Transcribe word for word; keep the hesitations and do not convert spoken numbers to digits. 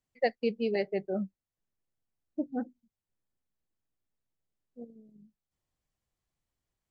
सकती थी वैसे तो। हम्म।